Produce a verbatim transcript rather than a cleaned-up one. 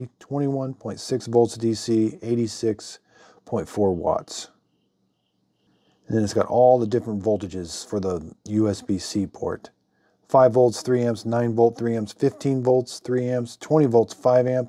twenty-one point six volts D C, eighty-six point four watts. And then it's got all the different voltages for the U S B C port. five volts, three amps, nine volt, three amps, fifteen volts, three amps, twenty volts, five amp,